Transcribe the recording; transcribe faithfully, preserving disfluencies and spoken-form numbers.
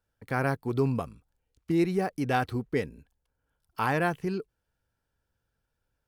काराकुदुम्बम, Periyar Idathu pain, Aayirathil